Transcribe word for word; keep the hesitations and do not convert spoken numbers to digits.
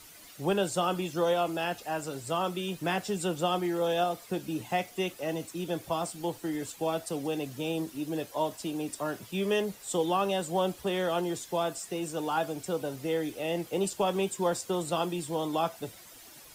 Win a Zombies Royale match as a zombie. Matches of Zombie Royale could be hectic, and it's even possible for your squad to win a game even if all teammates aren't human, so long as one player on your squad stays alive until the very end. Any squad mates who are still zombies will unlock the